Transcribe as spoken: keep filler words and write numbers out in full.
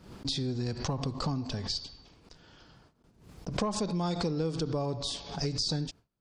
to their proper context. The Prophet Micah lived about eight centuries